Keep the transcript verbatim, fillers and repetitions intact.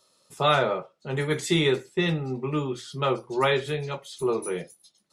Fire, and you could see a thin blue smoke rising up slowly.